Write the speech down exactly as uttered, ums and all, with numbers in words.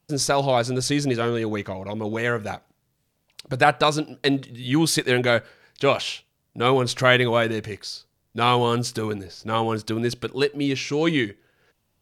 sell highs, and the season is only a week old. I'm aware of that. But that doesn't, and you will sit there and go, Josh, no one's trading away their picks. No one's doing this. No one's doing this. But let me assure you,